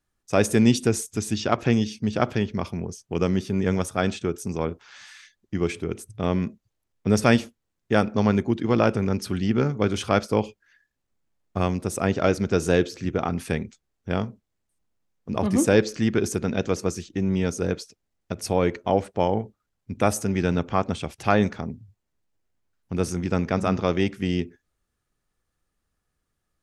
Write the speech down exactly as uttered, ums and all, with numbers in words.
Das heißt ja nicht, dass, dass ich abhängig, mich abhängig machen muss oder mich in irgendwas reinstürzen soll, überstürzt. Ähm, und das war eigentlich ja nochmal eine gute Überleitung dann zu Liebe, weil du schreibst auch, ähm, dass eigentlich alles mit der Selbstliebe anfängt. Ja? Und auch mhm. die Selbstliebe ist ja dann etwas, was ich in mir selbst erzeuge, aufbaue und das dann wieder in der Partnerschaft teilen kann. Und das ist wieder ein ganz anderer Weg, wie